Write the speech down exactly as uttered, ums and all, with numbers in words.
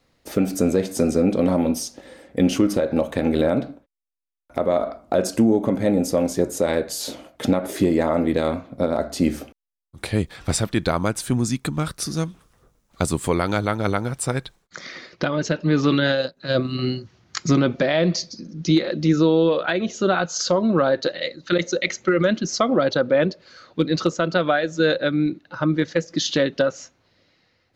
fünfzehn, sechzehn sind und haben uns in Schulzeiten noch kennengelernt. Aber als Duo Companion Songs jetzt seit knapp vier Jahren wieder äh, aktiv. Okay, was habt ihr damals für Musik gemacht zusammen? Also vor langer, langer, langer Zeit? Damals hatten wir so eine, ähm, so eine Band, die, die so eigentlich so eine Art Songwriter, vielleicht so Experimental Songwriter Band. Und interessanterweise ähm, haben wir festgestellt, dass